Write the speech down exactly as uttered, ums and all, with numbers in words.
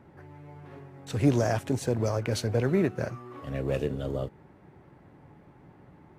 So he laughed and said, well, I guess I better read it then. And I read it and I loved it.